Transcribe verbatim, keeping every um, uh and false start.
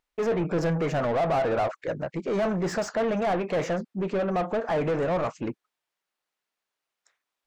जैसे रिप्रेजेंटेशन होगा bar graph के अंदर, ठीक है। ये हम डिस्कस कर लेंगे आगे क्वेश्चन भी, केवल मैं आपको एक आइडिया दे रहा हूँ रफली।